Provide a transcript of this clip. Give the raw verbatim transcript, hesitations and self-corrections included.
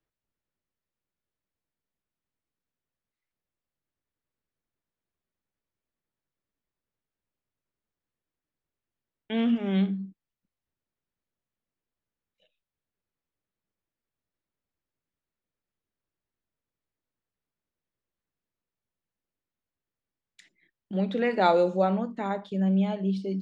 Uhum. Muito legal. Eu vou anotar aqui na minha lista